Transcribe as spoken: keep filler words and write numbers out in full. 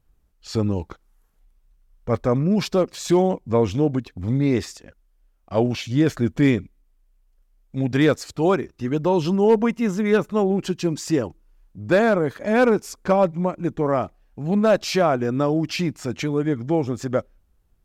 сынок. Потому что все должно быть вместе. А уж если ты мудрец в Торе, тебе должно быть известно лучше, чем всем. Дерех эрец кадма летора. В начале научиться человек должен себя